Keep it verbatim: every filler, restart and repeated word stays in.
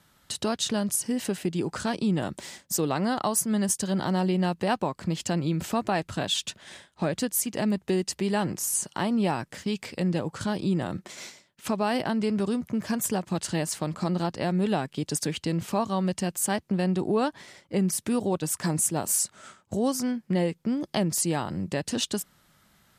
Deutschlands Hilfe für die Ukraine, solange Außenministerin Annalena Baerbock nicht an ihm vorbeiprescht. Heute zieht er mit Bild Bilanz. Ein Jahr Krieg in der Ukraine. Vorbei an den berühmten Kanzlerporträts von Konrad R. Müller geht es durch den Vorraum mit der Zeitenwendeuhr ins Büro des Kanzlers. Rosen, Nelken, Enzian, der Tisch des